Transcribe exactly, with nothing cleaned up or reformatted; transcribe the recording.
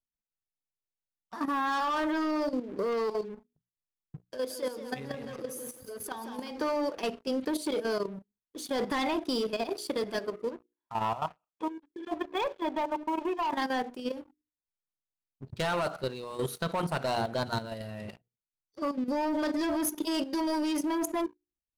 हाँ और अ, उस सेम मतलब यार। उस सॉन्ग में तो एक्टिंग तो श्र- अ, श्रद्धा ने की है, श्रद्धा कपूर। हाँ। तो तुम्हें पता है श्रद्धा कपूर भी गाना गाती है। क्या बात कर रही हो, उसने कौन सा गा, गाना गाया है? तो वो मतलब उसकी एक दो मूवीज में उसने